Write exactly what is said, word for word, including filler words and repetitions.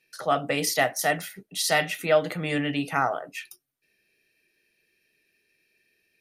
club based at Sedge- Sedgefield Community College.